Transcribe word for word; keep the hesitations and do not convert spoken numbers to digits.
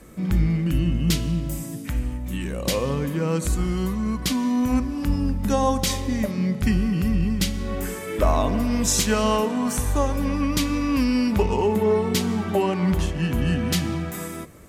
你夜夜思君到深更，人消散无怨气。